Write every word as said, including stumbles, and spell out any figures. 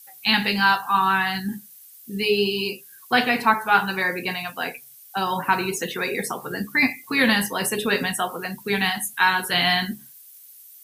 amping up on the, like I talked about in the very beginning of like, oh, how do you situate yourself within queer- queerness? Well, I situate myself within queerness as in